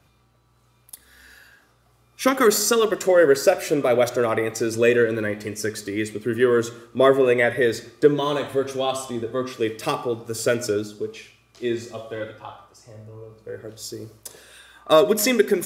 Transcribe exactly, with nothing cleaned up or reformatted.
Shawkar's celebratory reception by Western audiences later in the nineteen sixties, with reviewers marveling at his demonic virtuosity that virtually toppled the senses, which is up there at the top of this handle, it's very hard to see, uh, would seem to confirm